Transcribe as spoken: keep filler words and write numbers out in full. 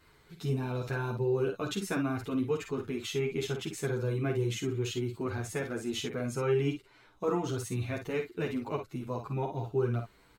kínálatából. A Csíkszentmártoni Bocskorpékség és a Csíkszeredai Megyei Sürgősségi Kórház szervezésében zajlik a Rózsaszín hetek, legyünk aktívak ma a holnap